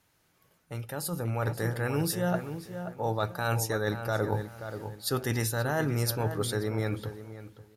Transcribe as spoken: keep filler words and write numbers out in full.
En caso de muerte, renuncia o vacancia del cargo, se utilizará el mismo procedimiento.